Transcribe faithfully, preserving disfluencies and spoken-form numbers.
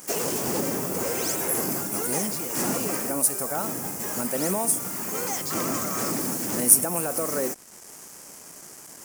Ok. Tiramos esto acá. Mantenemos. Necesitamos la torre